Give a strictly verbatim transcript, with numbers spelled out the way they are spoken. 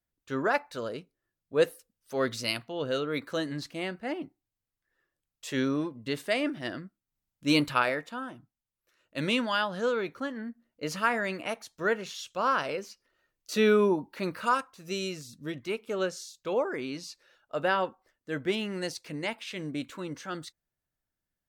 directly with, for example, Hillary Clinton's campaign to defame him the entire time. And meanwhile, Hillary Clinton is hiring ex-British spies to concoct these ridiculous stories about there being this connection between Trump's